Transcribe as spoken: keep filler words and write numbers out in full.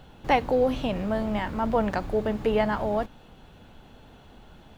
แต่กูเห็นมึงเนี่ยมาบ่นกับกูเป็นปีแล้วนะโอ๊ต